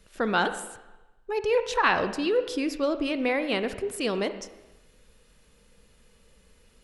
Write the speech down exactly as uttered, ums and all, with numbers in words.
From us? My dear child, do you accuse Willoughby and Marianne of concealment?